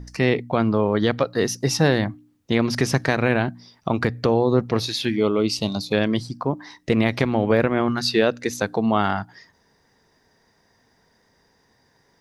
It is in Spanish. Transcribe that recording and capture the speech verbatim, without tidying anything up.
Es que cuando ya pa- es, esa, digamos que esa carrera, aunque todo el proceso yo lo hice en la Ciudad de México, tenía que moverme a una ciudad que está como a